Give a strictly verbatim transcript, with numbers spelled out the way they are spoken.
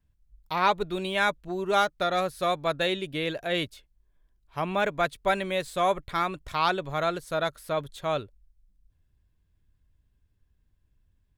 आब दुनिया पूरा तरह सँ बदलि गेल अछि, हमर बचपनमे सबठाम थाल भरल सड़कसभ छल।